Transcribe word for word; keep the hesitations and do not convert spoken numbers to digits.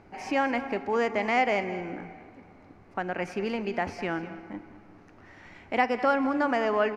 Acciones que pude tener en, cuando recibí la invitación era que todo el mundo me devolviera